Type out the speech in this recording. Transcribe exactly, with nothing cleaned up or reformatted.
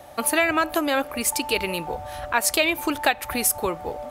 কনসিলারের মাধ্যমে আমার ক্রিজটি কেটে নিব। আজকে আমি ফুল কাট ক্রিজ করব।